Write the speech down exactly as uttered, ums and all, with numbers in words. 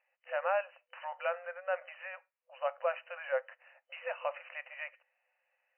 temel problemlerinden bizi uzaklaştıracak, bizi hafifletecek